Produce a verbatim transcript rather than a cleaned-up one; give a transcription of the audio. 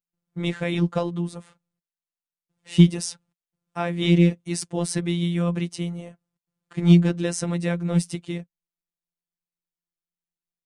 Михаил Колдузов. Фидес. О вере и способе ее обретения. Книга для самодиагностики.